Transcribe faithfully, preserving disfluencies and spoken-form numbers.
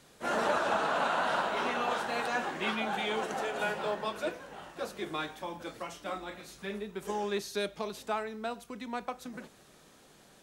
Evening, Lord Snaper. Evening to you, Tin Landlord Bobson. Just give my togs a brush down like a splendid before all this uh, polystyrene melts, would you, my buxom...